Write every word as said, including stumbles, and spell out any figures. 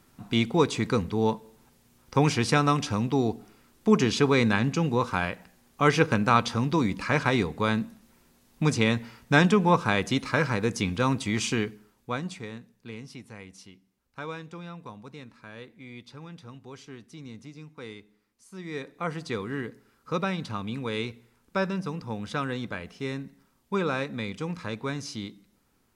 比过去更多，同时相当程度不只是为南中国海，而是很大程度与台海有关。目前南中国海及台海的紧张局势完全联系在一起。台湾中央广播电台与陈文成博士纪念基金会四月二十九日合办一场名为拜登总统上任一百天，未来美中台关系